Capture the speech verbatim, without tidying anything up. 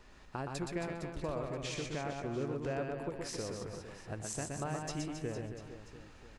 I took out the plug and shook out the little dab of quicksilver and sent my teeth in.